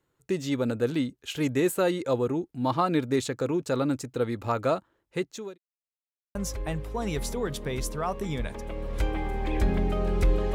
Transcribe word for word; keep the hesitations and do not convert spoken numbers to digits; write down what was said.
ವೃತ್ತಿಜೀವನದಲ್ಲಿ, ಶ್ರೀ ದೇಸಾಯಿ ಅವರು ಮಹಾನಿರ್ದೇಶಕರು ಚಲನಚಿತ್ರ ವಿಭಾಗ, ಹೆಚ್ಚುವರಿ and plenty of storage space throughout the unit.